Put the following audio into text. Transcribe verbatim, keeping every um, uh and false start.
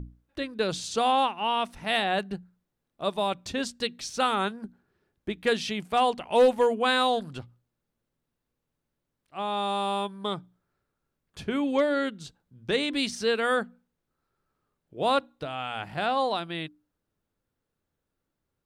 to saw off head of autistic son because she felt overwhelmed. Um, two words, babysitter. What the hell? I mean,